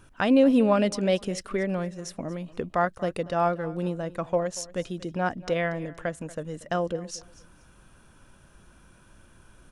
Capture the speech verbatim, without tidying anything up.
I knew he wanted to make his queer noises for me, to bark like a dog or whinny like a horse, but he did not dare in the presence of his elders.